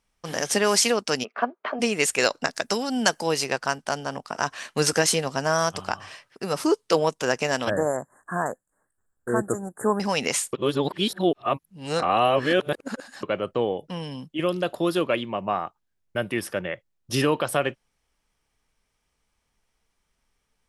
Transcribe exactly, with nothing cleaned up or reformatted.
なんだよそれを素人に簡単でいいですけど、なんかどんな工事が簡単なのかな、難しいのかなとか、あ今、ふっと思っただけなので、あ、はい。はい。完えっと、全に興味本位です。同時に人あ、うん。あー、ウェブとかだと、うん。いろんな工場が今、まあ、なんていうんですかね、自動化され